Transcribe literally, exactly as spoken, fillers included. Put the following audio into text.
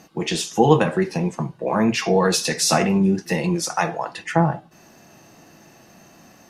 which is full of everything from boring chores to exciting new things I want to try.